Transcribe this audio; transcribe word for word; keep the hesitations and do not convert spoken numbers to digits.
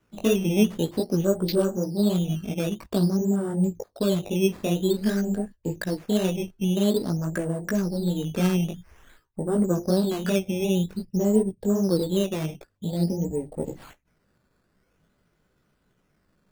Okwebembeza okujaguza abo boona abarikutamu amaani kukora kubiisa by'eihanga eka zaabo nari amagara gaabo mu Uganda oba nibakorana na gavumenti nari ebitongore by'abantu nari nibeekorera.